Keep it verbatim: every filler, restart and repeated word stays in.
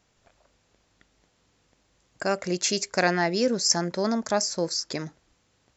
как лечить коронавирус с антоном красовским